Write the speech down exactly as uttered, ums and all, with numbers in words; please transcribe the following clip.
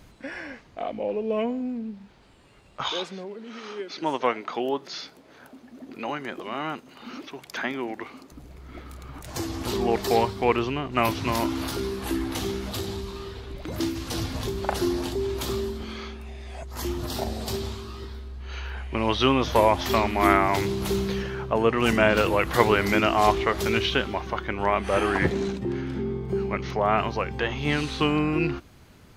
I'm all alone. There's no one here. This motherfucking chords annoying me at the moment. It's all tangled. It's a Lord four chord, isn't it? No, it's not. When I was doing this last time, I um, I literally made it like probably a minute after I finished it. My fucking right battery went flat. I was like, damn, son.